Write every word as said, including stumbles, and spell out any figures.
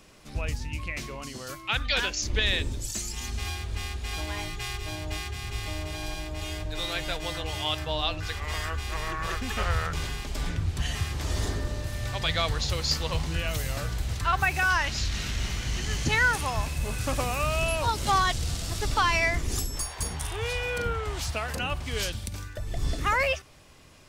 place, so you can't go anywhere. I'm gonna spin. It'll like that one little oddball out. It's like. Oh my god, we're so slow. Yeah, we are. Oh my gosh, this is terrible. Oh god, that's a fire. Woo, starting off good. How are you